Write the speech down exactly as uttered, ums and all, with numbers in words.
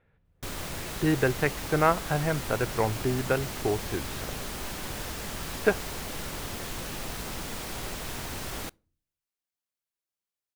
Bibeltexterna är hämtade från Bibel tvåtusen. Stött!